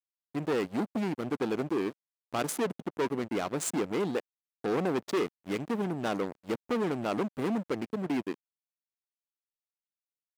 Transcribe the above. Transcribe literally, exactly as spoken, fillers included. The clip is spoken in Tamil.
இந்த யூபிஐ வந்ததுல இருந்து பர்ஸ் எடுத்துட்டு போக வேண்டிய அவசியமே இல்ல. போனை வச்சே எங்க வேணும்னாலும் எப்ப வேணும்னாலும் பேமெண்ட் பண்ணிக்க முடியுது.